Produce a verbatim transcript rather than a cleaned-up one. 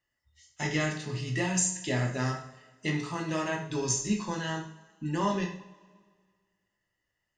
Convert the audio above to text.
اگر تهیدست گردم امکان دارد دزدی کنم، نام